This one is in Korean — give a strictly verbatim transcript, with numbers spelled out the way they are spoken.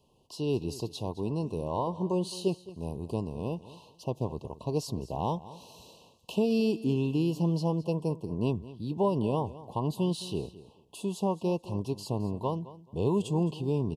리서치하고 있는데요. 한 분씩 네, 의견을 살펴보도록 하겠습니다. 케이 일이삼삼 땡땡땡님 이 번이요. 광순씨, 추석에 당직 서는 건 매우 좋은 기회입니다.